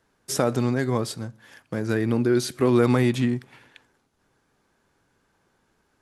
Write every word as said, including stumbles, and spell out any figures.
interessado no negócio, né? Mas aí não deu esse problema aí de